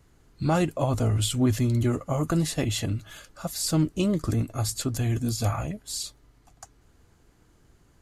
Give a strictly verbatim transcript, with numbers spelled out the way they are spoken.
Might others within your organization have some inkling as to their desires?